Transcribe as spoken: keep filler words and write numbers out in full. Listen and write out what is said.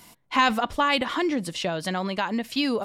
have applied hundreds of shows and only gotten a few